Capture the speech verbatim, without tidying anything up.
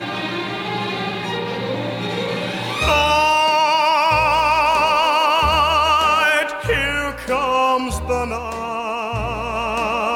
Night, here comes the night.